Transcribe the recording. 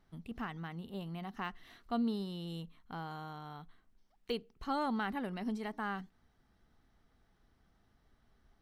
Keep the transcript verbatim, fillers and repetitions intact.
ที่ผ่านมานี่เองเนี่ยนะคะก็มีติดเพิ่มมาถ้าหรือไม่คุณจิรตา